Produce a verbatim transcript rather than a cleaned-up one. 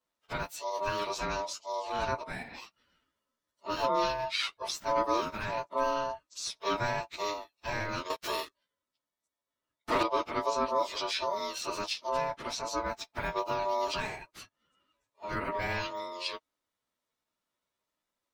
Prací jeruzalejmských hradbách. Rovněž ustanovil vhodné zpěváky a levity. Podle provozorných řešení se začíná prosazovat pravidelný řád. Normální, že